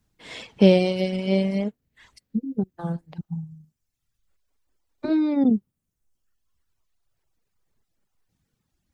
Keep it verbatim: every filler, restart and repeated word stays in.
へえ、そうなんだ。うん。